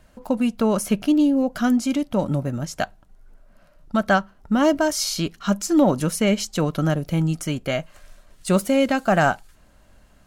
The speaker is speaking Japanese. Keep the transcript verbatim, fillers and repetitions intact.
喜びと責任を感じると述べました。また、前橋市初の女性市長となる点について、女性だから